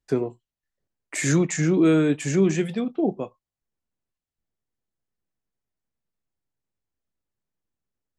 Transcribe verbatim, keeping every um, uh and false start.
Exactement. Tu joues, tu joues, euh, tu joues aux jeux vidéo, toi, ou pas?